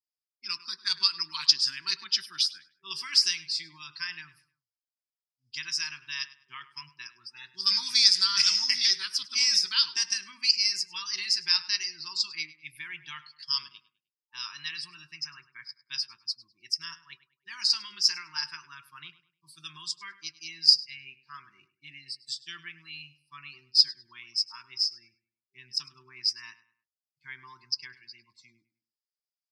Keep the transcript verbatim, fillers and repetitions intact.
you know, click that button and watch it tonight. Mike, what's your first thing? Well, the first thing to uh, kind of get us out of that dark funk that was that. Well, the movie is not. The movie. That's what the movie is about. That the movie is. Well, it is about that. It is also a, a very dark comedy, uh, and that is one of the things I like best, best about this movie. It's not like there are some moments that are laugh out loud funny, but for the most part, it is a comedy. It is disturbingly funny in certain ways. Obviously, in some of the ways that Carey Mulligan's character is able to